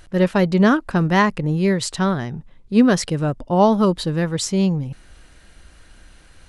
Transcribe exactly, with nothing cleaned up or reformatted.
But if I do not come back in a year's time, you must give up all hopes of ever seeing me."